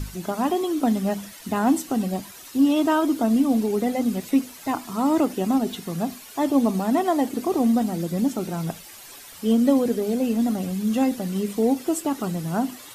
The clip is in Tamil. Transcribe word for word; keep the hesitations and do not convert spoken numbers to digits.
கார்டனிங் பண்ணுங்கள், டான்ஸ் பண்ணுங்கள், ஏதாவது பண்ணி உங்கள் உடலை நீங்கள் ஃபிட்டாக ஆரோக்கியமாக வச்சுக்கோங்க. அது உங்கள் மனநலத்திற்கும் ரொம்ப நல்லதுன்னு சொல்கிறாங்க. எந்த ஒரு வேலையும் நம்ம என்ஜாய் பண்ணி ஃபோக்கஸ்டாக பண்ணினா